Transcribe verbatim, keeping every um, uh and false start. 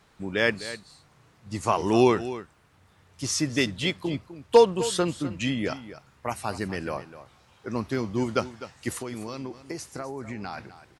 mulheres de valor, que se dedicam todo santo dia para fazer melhor. Eu não tenho dúvida que foi um ano extraordinário.